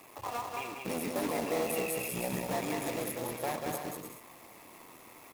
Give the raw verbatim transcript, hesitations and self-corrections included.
Principalmente se exigían detalles de los contratos.